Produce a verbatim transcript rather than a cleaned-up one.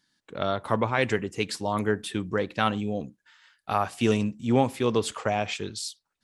uh, carbohydrate, it takes longer to break down, and you won't uh, feeling you won't feel those crashes